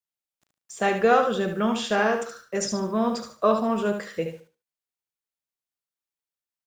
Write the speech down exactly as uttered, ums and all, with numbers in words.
Sa gorge est blanchâtre et son ventre orange ocré.